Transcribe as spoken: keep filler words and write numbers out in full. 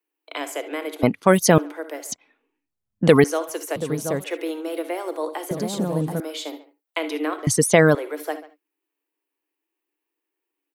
asset management for its own purpose. The results of such research are being made available as additional information and do not necessarily reflect